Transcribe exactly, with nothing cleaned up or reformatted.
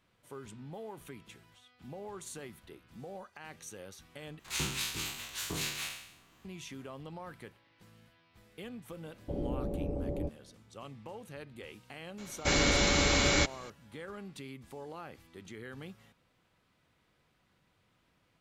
offers more features, more safety, more access, and any chute on the market. Infinite locking mechanisms on both headgate and side are guaranteed for life. Did you hear me?